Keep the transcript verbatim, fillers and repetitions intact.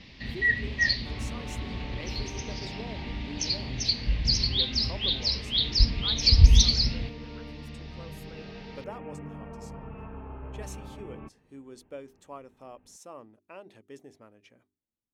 vividly and concisely everything that was wrong with Green Out. The only problem was, I didn't stop it. I moved too closely. But that wasn't hard to solve. Jessie Hewitt, who was both Twyla Tharp's son and her business manager,